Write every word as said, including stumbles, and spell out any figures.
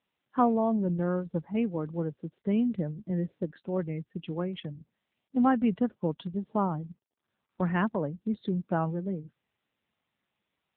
How long the nerves of Hayward would have sustained him in this extraordinary situation it might be difficult to decide, for happily he soon found relief.